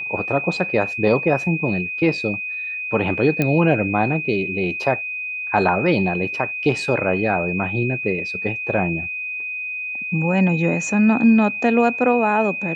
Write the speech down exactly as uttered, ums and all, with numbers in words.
Otra cosa que haz- veo que hacen con el queso, por ejemplo, yo tengo una hermana que le echa a la avena, le echa queso rallado, imagínate eso, qué extraño. Bueno, yo eso no, no te lo he probado, pero